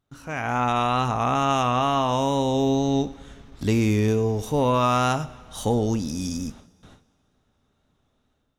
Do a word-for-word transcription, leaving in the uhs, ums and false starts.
好，榴花后意。